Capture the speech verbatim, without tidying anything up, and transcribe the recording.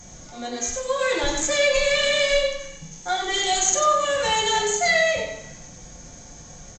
I'm in a store and I'm singing. I'm in a store and I'm singing.